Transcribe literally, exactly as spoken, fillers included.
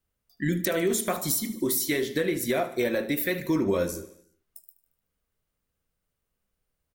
Lucterios participe au siège d'Alésia et à la défaite gauloise.